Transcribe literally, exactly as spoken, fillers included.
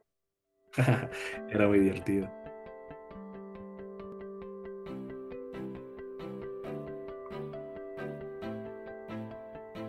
Era muy divertido.